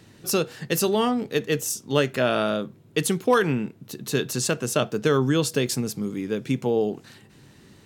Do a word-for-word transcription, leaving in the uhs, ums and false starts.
It's a it's a long it, it's like uh it's important to, to to set this up that there are real stakes in this movie that people